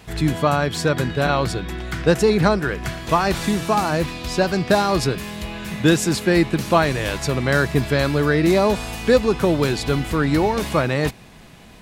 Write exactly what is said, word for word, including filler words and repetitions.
two five seven thousand. That's eight hundred, five two five, seven thousand. This is Faith and Finance on American Family Radio, biblical wisdom for your financial